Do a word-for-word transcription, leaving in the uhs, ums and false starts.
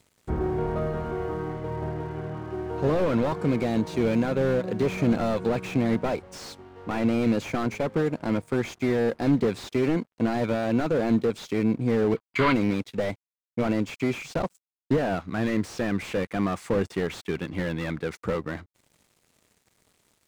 Hello and welcome again to another edition of Lectionary Bites. My name is Sean Shepard. I'm a first-year MDiv student, and I have another MDiv student here joining me today. You want to introduce yourself? Yeah, my name's Sam Schick. I'm a fourth-year student here in the MDiv program.